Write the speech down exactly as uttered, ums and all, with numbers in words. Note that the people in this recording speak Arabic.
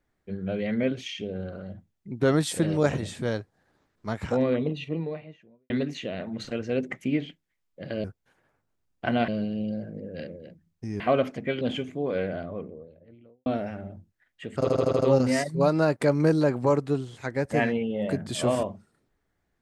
ما بيعملش ده مش فيلم وحش آه، فعلا. معاك هو حق. ما بيعملش فيلم وحش وما بيعملش مسلسلات كتير. انا آه، إيه. بحاول افتكر لي اشوفه آه، اللي هو شفتهم خلاص، يعني. وانا اكمل لك برضو الحاجات اللي يعني ممكن تشوفها. اه